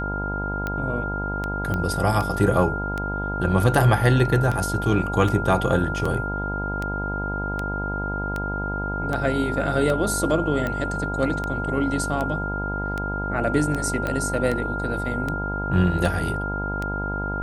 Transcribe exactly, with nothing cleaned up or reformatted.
اه. كان بصراحة خطير قوي. لما فتح محل كده حسيته الكواليتي بتاعته قلت شوية. ده حقيقي. ف- هي بص برضو يعني حتة الكواليتي كنترول دي صعبة على بيزنس يبقى لسه بادئ وكده، فاهمني؟ امم ده حقيقة.